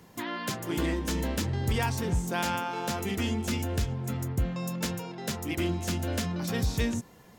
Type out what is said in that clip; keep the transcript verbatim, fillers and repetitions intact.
Oyenti, Piachesa, Bibinti, Bibinti, Acheshes.